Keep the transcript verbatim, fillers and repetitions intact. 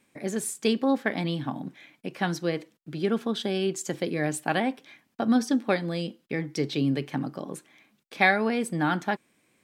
is a staple for any home. It comes with beautiful shades to fit your aesthetic, but most importantly, you're ditching the chemicals. Caraway's non-toxic